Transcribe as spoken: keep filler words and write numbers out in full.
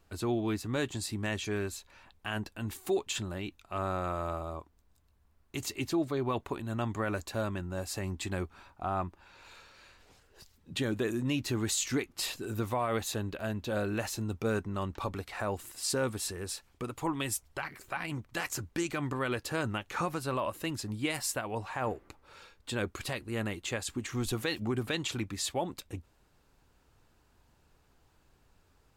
as always, emergency measures, and unfortunately, uh, it's it's all very well putting an umbrella term in there, saying, you know, um, you know, they need to restrict the virus and and uh, lessen the burden on public health services. But the problem is that, that that's a big umbrella term that covers a lot of things, and yes, that will help, you know, protect the N H S, which was would eventually be swamped again.